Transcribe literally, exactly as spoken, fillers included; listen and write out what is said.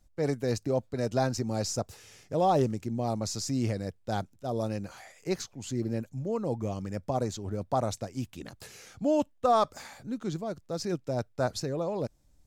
perinteisesti oppineet länsimaissa ja laajemminkin maailmassa siihen, että tällainen eksklusiivinen monogaaminen parisuhde on parasta ikinä. Mutta nykyisin vaikuttaa siltä, että se ei ole ollenkaan